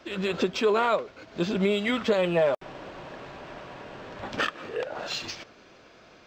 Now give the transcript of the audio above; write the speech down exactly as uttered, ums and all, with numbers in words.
to, to chill out. This is me and you time now. Yeah, she's...